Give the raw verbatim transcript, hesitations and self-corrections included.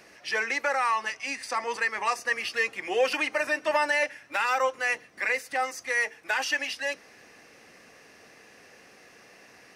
že liberálne ich samozrejme vlastné myšlienky môžu byť prezentované, národné, kresťanské, naše myšlienky